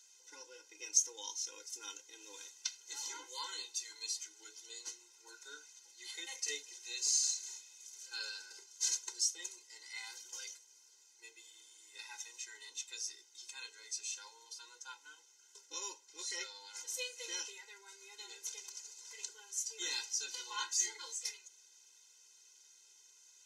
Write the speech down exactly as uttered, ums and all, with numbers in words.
probably up against the wall, so it's not in the way. If you wanted to, Mister Woodman worker, you could take this uh, this thing and add like maybe a half inch or an inch, because he kind of drags a shell almost on the top now. Oh, okay. So, uh, the same thing yeah. with the other one. The other yeah. one's getting pretty close too. Yeah, so if you want to.